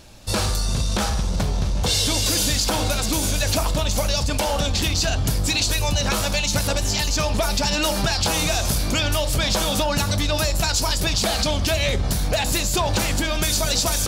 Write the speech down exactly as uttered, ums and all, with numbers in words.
Du fühlst dich tot, wenn das Blut in dir kocht und ich vor dir auf dem Boden krieche. Zieh die Schwingung um den Hals, dann bin ich fester, bis ich endlich irgendwann keine Luft mehr kriege. Benutz mich nur so lange wie du willst, dann schmeiß mich weg und geh. Es ist okay für mich, weil ich weiß,